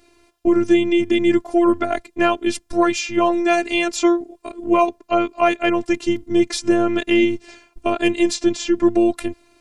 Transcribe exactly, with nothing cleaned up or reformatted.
What do they need? They need a quarterback. Now, is Bryce Young that answer? Uh, well, uh, I, I don't think he makes them a uh, an instant Super Bowl contender.